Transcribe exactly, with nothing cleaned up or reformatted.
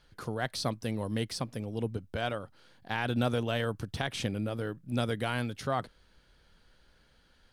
correct something or make something a little bit better, add another layer of protection, another another guy in the truck.